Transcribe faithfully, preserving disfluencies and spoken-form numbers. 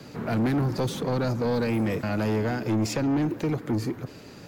Al menos dos horas, dos horas y media. A la llegada, inicialmente los principios.